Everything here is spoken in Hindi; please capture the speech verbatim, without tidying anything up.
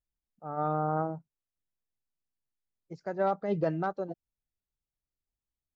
आ, इसका जवाब कहीं गन्ना तो नहीं?